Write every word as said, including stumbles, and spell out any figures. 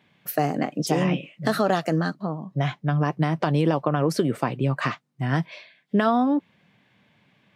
แฟนนะจริงๆถ้าเขารักกันมากพอนะน้องรัตนะตอนนี้เรากำลังรู้สึกอยู่ฝ่ายเดียวค่ะนะน้อง